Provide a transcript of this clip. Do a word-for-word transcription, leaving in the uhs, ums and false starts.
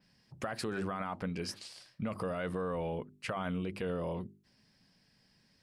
Brax will just run up and just knock her over or try and lick her or